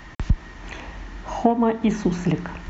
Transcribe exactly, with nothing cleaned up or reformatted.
хома и суслик